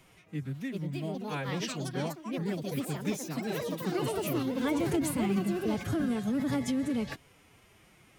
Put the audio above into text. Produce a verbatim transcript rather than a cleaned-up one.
Et de développement à l'échange d'or, lui ont été desservis. Radio Topside, la première web radio de la